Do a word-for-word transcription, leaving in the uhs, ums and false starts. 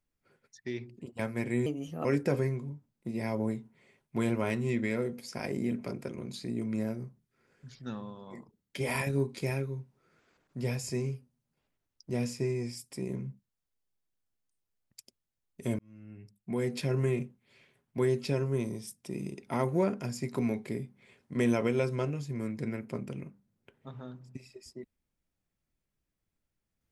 Sí. Y ya me Y río, dijo, ahorita vengo. Y ya voy. Voy al baño y veo, y pues ahí el pantaloncillo miado. No. ¿Qué hago? ¿Qué hago? Ya sé, ya sé, este. em, voy a echarme, voy a echarme, este, agua, así como que me lavé las manos y me unté en el pantalón. Ajá. Sí, sí, sí.